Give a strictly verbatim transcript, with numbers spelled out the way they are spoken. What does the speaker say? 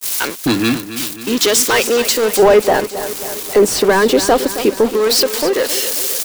Mm-hmm. You just might need to avoid them and surround yourself with people who are supportive.